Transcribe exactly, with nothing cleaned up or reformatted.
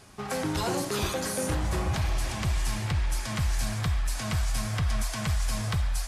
Puddlecox.